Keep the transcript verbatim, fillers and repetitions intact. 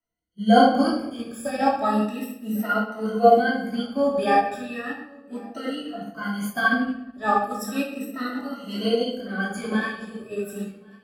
लगभग एक सय पैँतिस ईसा पूर्वमा ग्रीको-ब्याक्ट्रिया उत्तरी अफगानिस्तान र उज्बेकिस्तानको हेलेनिक राज्यमा युएझी